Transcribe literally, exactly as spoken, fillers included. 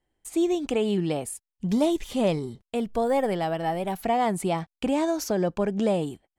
Sí de increíbles. Glade Gel, el poder de la verdadera fragancia, creado solo por Glade.